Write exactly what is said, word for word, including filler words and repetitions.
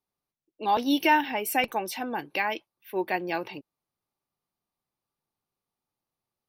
我依家喺西貢親民街，附近有停